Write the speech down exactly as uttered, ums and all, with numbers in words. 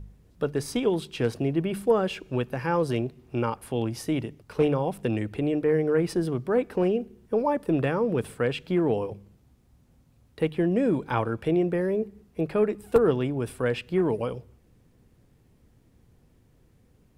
But the seals just need to be flush with the housing, not fully seated. Clean off the new pinion bearing races with brake clean and wipe them down with fresh gear oil. Take your new outer pinion bearing and coat it thoroughly with fresh gear oil.